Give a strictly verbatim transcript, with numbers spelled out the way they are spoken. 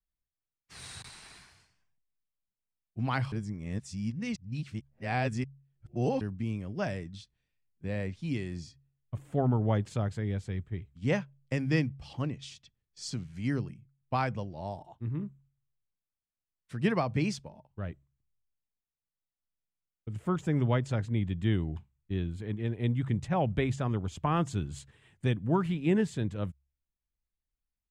My husband see this as it or being alleged that he is a former White Sox A S A P. Yeah, and then punished severely by the law. Mm-hmm. Forget about baseball. Right. But the first thing the White Sox need to do is, and, and, and you can tell based on the responses, that were he innocent of